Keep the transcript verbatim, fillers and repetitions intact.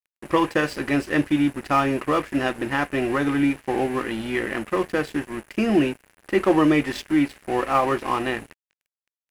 Protests against M P D brutality and corruption have been happening regularly for over a year, and protesters routinely take over major streets for hours on end.